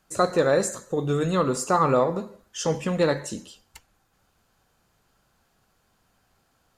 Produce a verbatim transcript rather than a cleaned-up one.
extraterrestre pour devenir le Star-Lord, champion galactique.